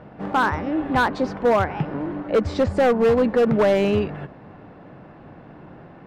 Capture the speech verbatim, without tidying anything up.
fun, not just boring. It's just a really good way